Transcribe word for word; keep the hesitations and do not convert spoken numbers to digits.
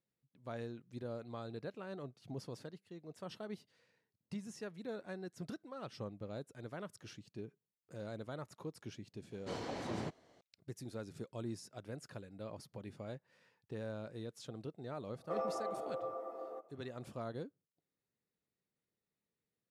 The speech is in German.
weil wieder mal eine Deadline und ich muss was fertig kriegen. Und zwar schreibe ich dieses Jahr wieder eine, zum dritten Mal schon bereits, eine Weihnachtsgeschichte, äh, eine Weihnachtskurzgeschichte für, beziehungsweise für Ollis Adventskalender auf Spotify, der jetzt schon im dritten Jahr läuft. Da habe ich mich sehr gefreut über die Anfrage.